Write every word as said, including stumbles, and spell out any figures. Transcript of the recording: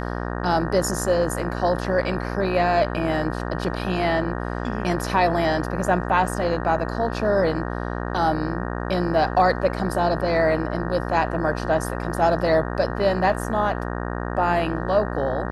um, businesses and culture in Korea and Japan mm-hmm. and Thailand, because I'm fascinated by the culture and um, in the art that comes out of there, and, and with that, the merchandise that comes out of there. But then that's not buying local.